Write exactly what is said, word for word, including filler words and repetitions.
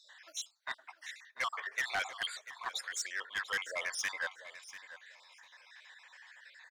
No, you're, you're ready. You're ready.